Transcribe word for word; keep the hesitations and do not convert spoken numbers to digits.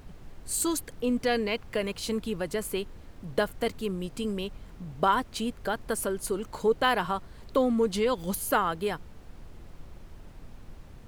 सुस्त internet connection की वजह से दफ्तर की मीटिंग में बातचीत का तसलसल खोता रहा तो मुझे गुस्सा आ गया।